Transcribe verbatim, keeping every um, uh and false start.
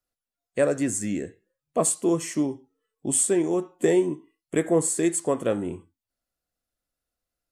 Ela dizia: Pastor Chu, o senhor tem preconceitos contra mim.